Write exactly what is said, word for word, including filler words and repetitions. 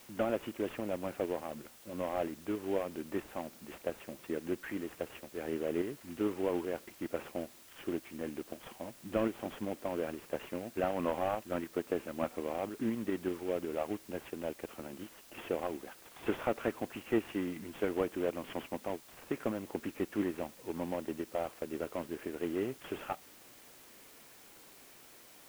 Dans la situation la moins favorable, on aura les deux voies de descente des stations, c'est-à-dire depuis les stations vers les vallées, deux voies ouvertes qui passeront sous le tunnel de Ponceran. Dans le sens montant vers les stations, là on aura, dans l'hypothèse la moins favorable, une des deux voies de la route nationale quatre-vingt-dix qui sera ouverte. Ce sera très compliqué si une seule voie est ouverte dans le sens montant. C'est quand même compliqué tous les ans. Au moment des départs, enfin des vacances de février, ce sera